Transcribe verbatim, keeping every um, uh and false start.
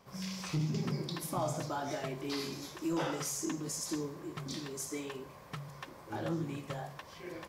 False the bad guy, they he always he always still do his thing. I don't believe that.